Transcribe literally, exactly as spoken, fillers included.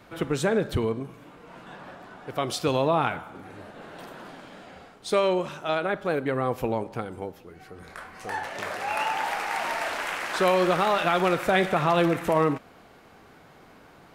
to present it to him if I'm still alive. So, uh, and I plan to be around for a long time, hopefully. So, so, so the, I want to thank the Hollywood Foreign